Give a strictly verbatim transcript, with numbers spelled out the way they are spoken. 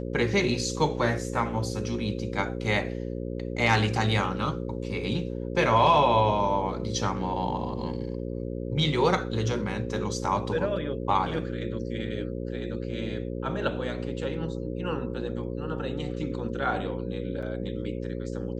preferisco questa mossa giuridica che è all'italiana, ok? Però, diciamo, migliora leggermente lo stato Però io, io concettuale. credo che, credo che a me la puoi anche, cioè io non, io non, per esempio, non avrei niente in contrario nel, nel mettere questa